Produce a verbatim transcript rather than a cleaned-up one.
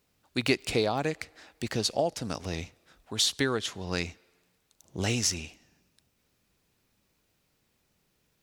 We get chaotic because ultimately we're spiritually lazy.